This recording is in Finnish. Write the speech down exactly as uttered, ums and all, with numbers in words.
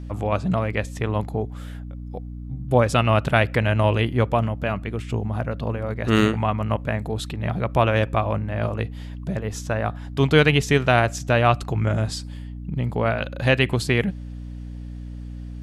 vuosina oikeasti silloin, kun voi sanoa, että Räikkönen oli jopa nopeampi kuin Schumacher, oli oikeasti mm. maailman nopein kuski, niin aika paljon epäonnea oli pelissä. Ja tuntui jotenkin siltä, että sitä jatkui myös niin kuin heti kun siirryttiin